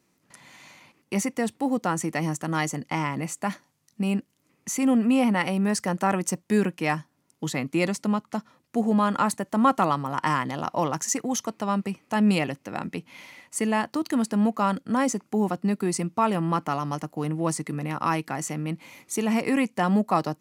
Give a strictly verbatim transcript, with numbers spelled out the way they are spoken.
Ja sitten jos puhutaan siitä ihan sitä naisen äänestä, niin sinun miehenä ei myöskään tarvitse pyrkiä usein tiedostamatta puhumaan astetta matalammalla äänellä ollaksesi uskottavampi tai miellyttävämpi. Sillä tutkimusten mukaan naiset puhuvat nykyisin paljon matalammalta kuin vuosikymmeniä aikaisemmin, sillä he yrittää mukautua